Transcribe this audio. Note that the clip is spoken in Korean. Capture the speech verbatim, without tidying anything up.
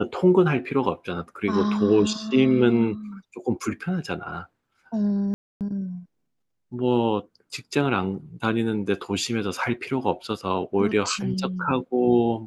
통근할 필요가 없잖아. 그리고 아. 도심은 조금 불편하잖아. 음. 뭐 직장을 안 다니는데 도심에서 살 필요가 없어서 오히려 그렇지. 한적하고